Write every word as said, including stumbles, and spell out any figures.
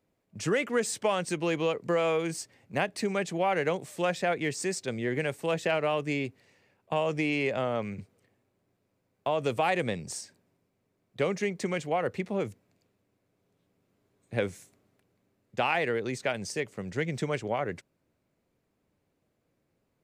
Drink responsibly, bros. Not too much water. Don't flush out your system. You're gonna flush out all the, all the, um, all the vitamins. Don't drink too much water. People have, have died or at least gotten sick from drinking too much water.